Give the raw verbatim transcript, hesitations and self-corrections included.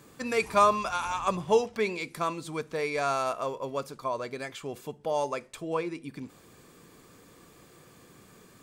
When they come, uh, I'm hoping it comes with a, uh, a, a, what's it called, like an actual football, like, toy that you can